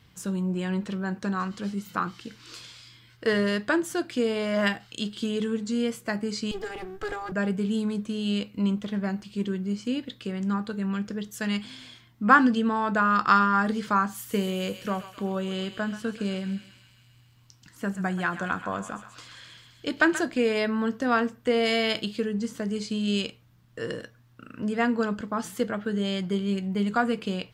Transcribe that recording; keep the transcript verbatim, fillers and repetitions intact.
quindi è un intervento neutro, ti stanchi. Eh, penso che i chirurgi estetici dovrebbero dare dei limiti in interventi chirurgici, perché è noto che molte persone vanno di moda a rifarsi troppo e penso che sia sbagliata la cosa. E penso che molte volte i chirurgi estetici eh, gli vengono proposte proprio de- de- delle cose che